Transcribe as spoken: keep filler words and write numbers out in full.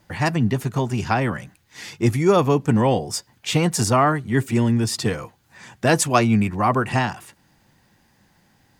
are having difficulty hiring. If you have open roles, chances are you're feeling this too. That's why you need Robert Half.